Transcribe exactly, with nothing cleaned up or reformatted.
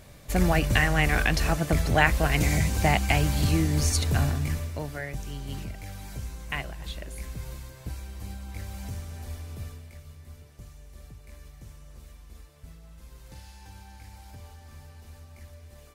some white eyeliner on top of the black liner that I used um, over the eyelashes.